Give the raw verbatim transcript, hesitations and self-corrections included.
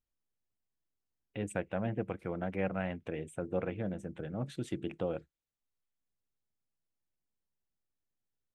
Exactamente, porque hubo una guerra entre estas dos regiones, entre Noxus y Piltover.